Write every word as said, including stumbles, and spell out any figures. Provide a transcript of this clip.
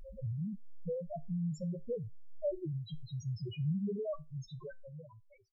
They're back in December too. Social media, Instagram, and Facebook.